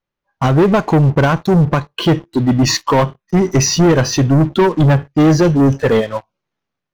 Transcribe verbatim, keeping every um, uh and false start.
Aveva comprato un pacchetto di biscotti e si era seduto in attesa del treno.